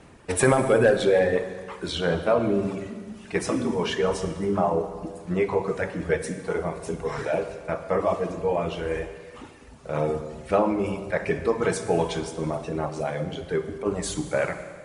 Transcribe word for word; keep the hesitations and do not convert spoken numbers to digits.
Chcem vám povedať, že, že veľmi, keď som tu vošiel, som vnímal niekoľko takých vecí, ktoré vám chcem povedať. Tá prvá vec bola, že uh, veľmi také dobré spoločenstvo máte navzájom, že to je úplne super.